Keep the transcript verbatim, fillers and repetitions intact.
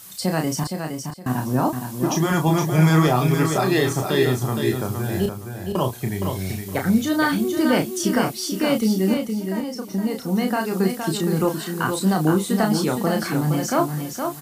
부채가 되자, 부채가 되자, 알아고요? 그 주변에 보면 공매로 양주를 싸게 샀다 이런 사람들이 있던데 이건 어떻게 되죠? 양주나 핸드백, 지갑, 시계 등등을 등등을 해서 국내 도매 가격을 기준으로 압수나 몰수 당시 여건을 감안해서